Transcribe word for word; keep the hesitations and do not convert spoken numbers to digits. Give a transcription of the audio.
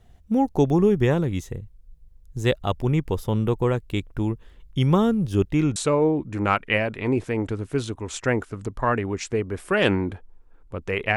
মোৰ ক'বলৈ বেয়া লাগিছে যে আপুনি পচন্দ কৰা কে'কটোৰ ইমান জটিল So do not add anything to the physical strength of the party which they befriend, but they